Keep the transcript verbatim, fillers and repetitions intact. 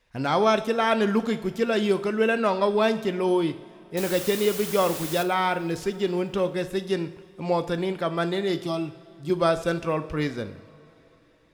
na war ci la ne luki ku ci la yo ko le no nga wan ci loy en ga chen ye bi jor ku jalar ne sejin won to ke sejin motanin ka manene chol Juba Central Prison